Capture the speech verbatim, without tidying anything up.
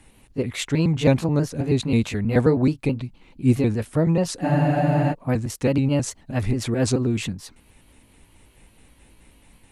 The extreme gentleness of his nature never weakened either the firmness or the steadiness of his resolutions.